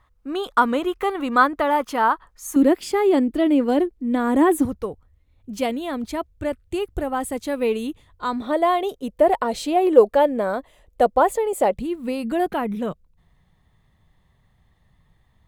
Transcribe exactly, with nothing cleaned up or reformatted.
मी American विमानतळाच्या सुरक्षा यंत्रणेवर नाराज होतो, ज्यांनी आमच्या प्रत्येक प्रवासाच्या वेळी आम्हाला आणि इतर आशियाई लोकांना तपासणीसाठी वेगळं काढलं.